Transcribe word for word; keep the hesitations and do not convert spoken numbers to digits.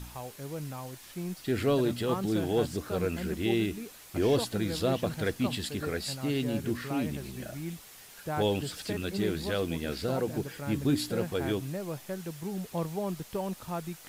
Тяжелый теплый воздух оранжереи и острый запах тропических растений душили меня. Холмс в темноте взял меня за руку и быстро повел.